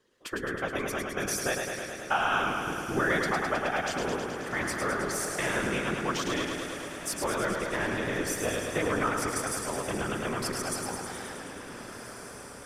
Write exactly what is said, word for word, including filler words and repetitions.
Things that um, where I talk about the actual transfers, and the unfortunate spoiler at the end is that they were not successful, and none of them were successful.